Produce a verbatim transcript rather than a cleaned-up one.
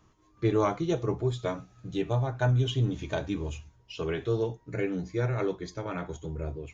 Pero aquella propuesta llevaba cambios significativos, sobre todo renunciar a lo que estaban acostumbrados.